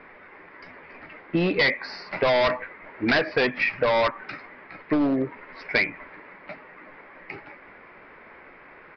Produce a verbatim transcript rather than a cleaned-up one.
ex dot message dot to string.